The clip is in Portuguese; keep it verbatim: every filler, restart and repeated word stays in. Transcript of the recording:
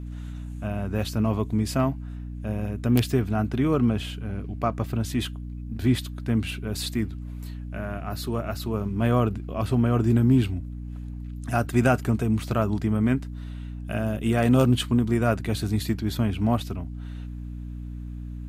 uh, desta nova Comissão. Uh, também esteve na anterior, mas uh, o Papa Francisco, visto que temos assistido uh, à, sua, à sua maior, ao seu maior dinamismo, à atividade que ele tem mostrado ultimamente, uh, e à enorme disponibilidade que estas instituições mostram